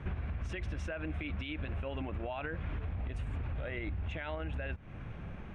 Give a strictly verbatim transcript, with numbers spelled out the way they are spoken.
six to seven feet deep and fill them with water. It's a challenge that is